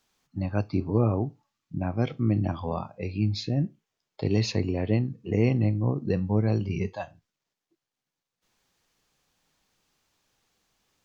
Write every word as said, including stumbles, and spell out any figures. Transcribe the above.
Negatibo hau nabarmenagoa egin zen telesailaren lehenengo denboraldietan.